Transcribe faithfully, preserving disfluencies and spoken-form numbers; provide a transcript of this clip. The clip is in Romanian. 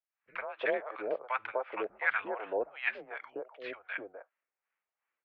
Tragerea în spatele frontierelor nu este o opțiune.